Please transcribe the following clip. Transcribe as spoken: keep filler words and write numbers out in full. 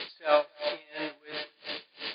itself in with